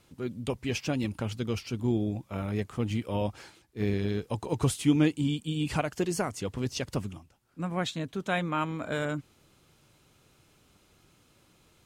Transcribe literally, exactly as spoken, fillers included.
dopieszczeniem każdego szczegółu, jak chodzi o, o, o kostiumy i, i charakteryzację. Opowiedzcie, jak to wygląda. No właśnie, tutaj mam... Y...